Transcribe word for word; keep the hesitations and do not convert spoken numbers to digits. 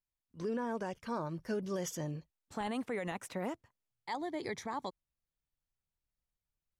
Blue Nile dot com, code LISTEN. Planning for your next trip? Elevate your travel